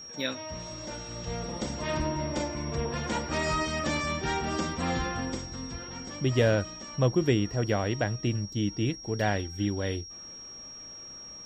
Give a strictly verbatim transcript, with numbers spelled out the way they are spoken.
Ja. Bây giờ, mời quý vị theo dõi bản tin chi tiết của đài vê o a.